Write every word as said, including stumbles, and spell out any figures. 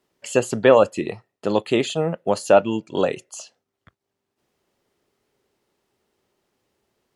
Accessibility: the location was settled late.